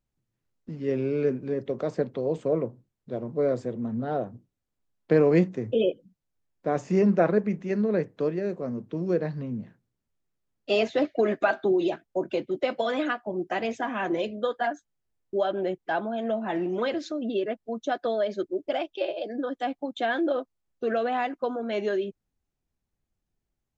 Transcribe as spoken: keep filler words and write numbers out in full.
y él le, le toca hacer todo solo, ya no puede hacer más nada. Pero viste, Eh, está, haciendo, está repitiendo la historia de cuando tú eras niña. Eso es culpa tuya, porque tú te pones a contar esas anécdotas cuando estamos en los almuerzos y él escucha todo eso. ¿Tú crees que él no está escuchando? Tú lo ves a él como medio